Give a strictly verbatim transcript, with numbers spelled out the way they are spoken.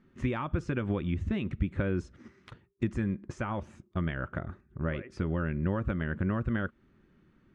It's the opposite of what you think because it's in South America, right? right? So we're in North America. North America